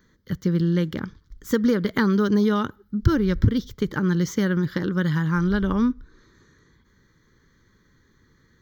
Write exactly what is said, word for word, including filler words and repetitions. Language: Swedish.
att jag ville lägga. Så blev det ändå, när jag började på riktigt analysera mig själv vad det här handlade om.